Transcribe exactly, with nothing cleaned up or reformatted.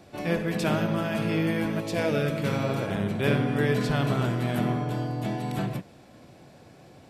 Every time I hear Metallica and every time I'm out,